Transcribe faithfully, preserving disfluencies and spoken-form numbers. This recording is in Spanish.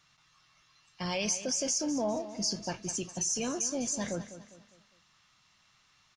A esto se sumó que su participación se desarrolló